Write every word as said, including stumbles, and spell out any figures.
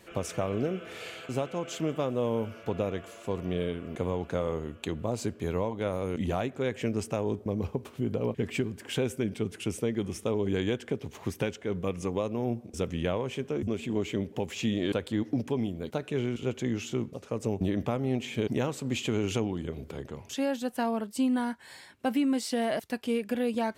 paschalnym. Za to otrzymywano podarek w formie kawałka kiełbasy, pieroga, jajko jak się dostało. Mama opowiadała, jak się od chrzestnej czy od chrzestnego dostało jajeczka, to w chusteczkę bardzo ładną zawijało się to i nosiło się po wsi taki upominek. Takie rzeczy już odchodzą nie wiem, pamięć. Ja osobiście żałuję tego. Przyjeżdża cała rodzina, bawimy się w takie gry jak